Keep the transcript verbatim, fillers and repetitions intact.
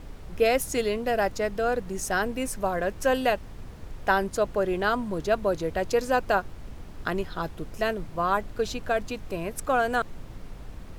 Gas सिलिंडराचे दर दिसान दीस वाडत चल्ल्यात, तांचो परिणाम म्हज्या बजेटाचेर जाता आनी हातूंतल्यान वाट कशी काडची तेंच कळना.